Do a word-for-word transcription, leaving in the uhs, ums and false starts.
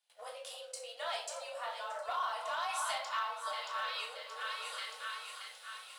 When it came to be night and you had not arrived, I set out for you.